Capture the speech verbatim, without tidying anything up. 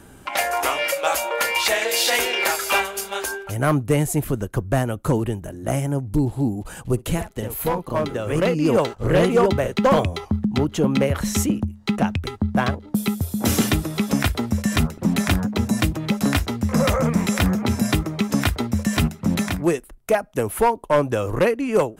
And I'm dancing for the Cabana Code in the land of Boohoo with Captain Funk on the radio, Radio Beton. Mucho merci, Capitán. With Captain Funk on the radio.